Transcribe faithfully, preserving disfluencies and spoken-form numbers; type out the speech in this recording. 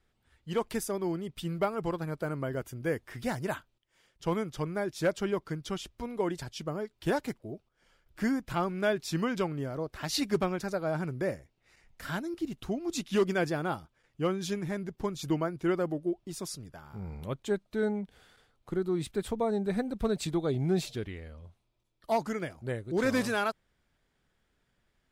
이렇게 써놓으니 빈 방을 보러 다녔다는 말 같은데 그게 아니라 저는 전날 지하철역 근처 십 분 거리 자취방을 계약했고 그 다음날 짐을 정리하러 다시 그 방을 찾아가야 하는데 가는 길이 도무지 기억이 나지 않아 연신 핸드폰 지도만 들여다보고 있었습니다. 음, 어쨌든 그래도 이십 대 초반인데 핸드폰에 지도가 있는 시절이에요. 어, 그러네요. 네, 그렇죠. 오래되진 않았...